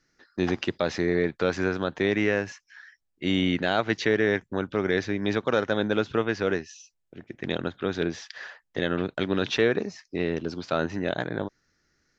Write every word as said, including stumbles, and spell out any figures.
desde que pasé de ver todas esas materias. Y nada, fue chévere ver como el progreso y me hizo acordar también de los profesores, porque tenía unos profesores, tenían unos- algunos chéveres que les gustaba enseñar.